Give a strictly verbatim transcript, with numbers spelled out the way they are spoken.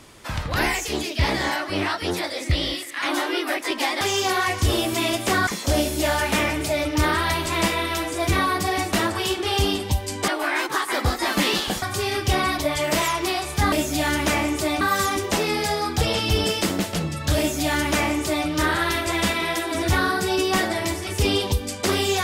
Working together, we help each other's needs, and when we work together, we are teammates. With your hands in my hands and others that we meet, that we're impossible to beat. Together and it's fun. With your hands in one, two, be. With your hands in my hands and all the others we see, we